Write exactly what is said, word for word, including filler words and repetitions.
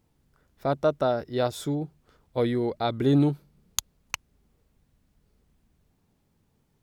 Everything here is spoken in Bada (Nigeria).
fatata yasu oyu ablinu